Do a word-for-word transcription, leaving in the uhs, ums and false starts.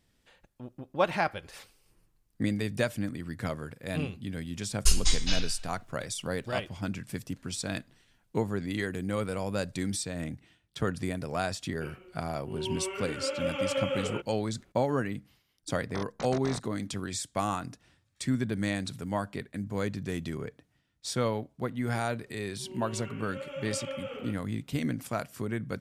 What happened? I mean, they've definitely recovered. And, mm. you know, you just have to look at Meta's stock price, right? right? Up one hundred fifty percent over the year to know that all that doomsaying towards the end of last year uh, was misplaced, and that these companies were always already, sorry, they were always going to respond to the demands of the market. And boy, did they do it. So what you had is Mark Zuckerberg basically, you know, he came in flat-footed, but